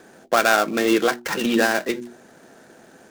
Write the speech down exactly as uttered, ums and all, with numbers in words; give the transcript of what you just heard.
para medir la calidad en